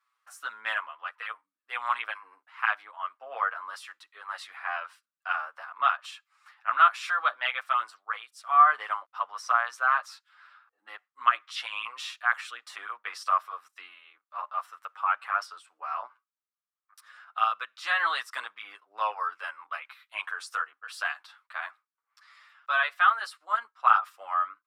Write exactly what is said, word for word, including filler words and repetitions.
That's the minimum. Like they they won't even have you on board unless you're unless you have uh, that much. And I'm not sure what Megaphone's rates are. They don't publicize that. They might change actually too, based off of the off of the podcast as well. Uh, but generally, it's going to be lower than like Anchor's thirty percent. Okay. But I found this one platform